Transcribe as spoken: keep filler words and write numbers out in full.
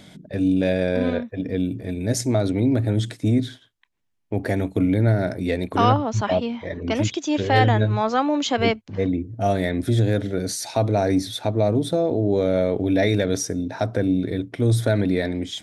ال امم. ال ال الناس المعزومين ما كانوش كتير، وكانوا كلنا يعني كلنا اه عارفين بعض، صحيح، يعني كانوش مفيش كتير فعلا، غيرنا. معظمهم شباب. بالتالي اه يعني مفيش غير اصحاب العريس واصحاب العروسه و- والعيله بس، ال- حتى الكلوز فاميلي يعني مش